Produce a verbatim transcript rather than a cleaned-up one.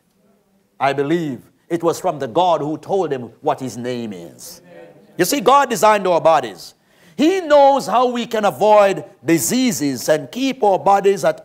I believe it was from the God who told him what his name is. Amen. You see, God designed our bodies. He knows how we can avoid diseases and keep our bodies at